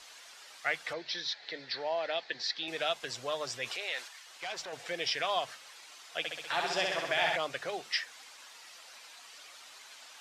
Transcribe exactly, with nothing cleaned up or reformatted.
right? Coaches can draw it up and scheme it up as well as they can. Guys don't finish it off. Like, how does that come back on the coach?